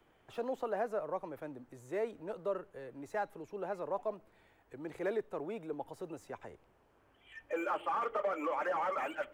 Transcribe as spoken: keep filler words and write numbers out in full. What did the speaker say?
عشان نوصل لهذا الرقم يا فندم، ازاي نقدر نساعد في الوصول لهذا الرقم من خلال الترويج لمقاصدنا السياحيه؟ الاسعار طبعا له عليها عامل